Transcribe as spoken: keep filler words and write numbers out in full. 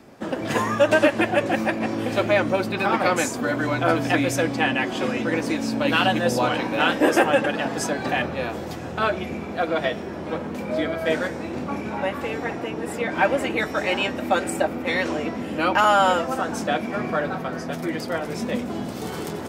So Pam, post it in comments. the comments for everyone to see. Episode ten, actually. We're going to see it spike. Not on this one. That. Not this one, but episode ten. Yeah. Oh, you, oh go ahead. What, do you have a favorite? My favorite thing this year? I wasn't here for any of the fun stuff, apparently. No. Nope. Um, fun stuff. You were part of the fun stuff. We just were on the stage.